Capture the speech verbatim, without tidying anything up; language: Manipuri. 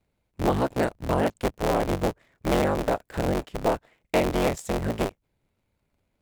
ꯃꯍꯥꯛꯅ ꯚꯥꯔꯠꯀꯤ ꯄꯨꯋꯥꯔꯤꯕꯨ ꯃꯤꯌꯥꯝꯗ ꯈꯪꯍꯟꯈꯤꯕ ꯑꯦꯟ ꯗꯤ ꯑꯦ ꯁꯤꯡꯍꯒꯤ